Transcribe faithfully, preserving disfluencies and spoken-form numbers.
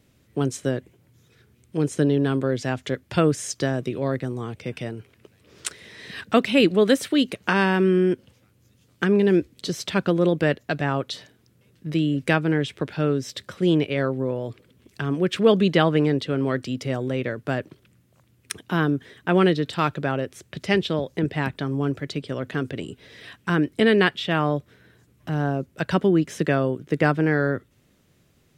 once the once the new numbers after post uh, the Oregon law kick in. Okay, well, this week um, I'm going to just talk a little bit about the governor's proposed clean air rule, um, which we'll be delving into in more detail later. But um, I wanted to talk about its potential impact on one particular company. Um, in a nutshell, uh, a couple weeks ago, the governor